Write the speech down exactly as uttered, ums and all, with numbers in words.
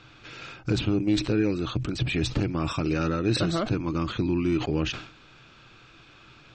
ეს მინისტერიალზე ხა პრინციპში ეს თემა ახალი არ არის, ეს თემა განხილული იყო